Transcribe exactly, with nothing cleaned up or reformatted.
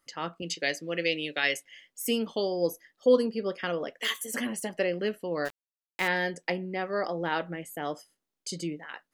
talking to you guys, motivating you guys, seeing holes, holding people accountable. Like, that's this kind of stuff that I live for. And I never allowed myself to do that.